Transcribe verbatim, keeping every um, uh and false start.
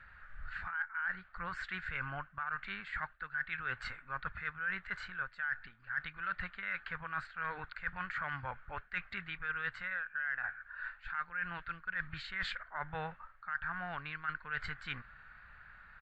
আরি ক্রস রিফে মোট বারোটি শক্ত ঘাঁটি রয়েছে। গত ফেব্রুয়ারিতে ছিল চারটি। ঘাঁটিগুলো থেকে ক্ষেপণাস্ত্র উৎক্ষেপণ সম্ভব। প্রত্যেকটি দ্বীপে রয়েছে রেডার। সাগরে নতুন করে বিশেষ অবকাঠামো নির্মাণ করেছে চীন।